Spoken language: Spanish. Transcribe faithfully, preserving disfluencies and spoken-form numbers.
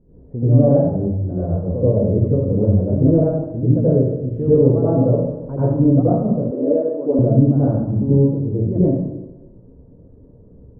Señora, es la autora de hecho, pero bueno, la señora Elizabeth Sherwood Randall, a quien vamos a tener con la misma actitud de siempre.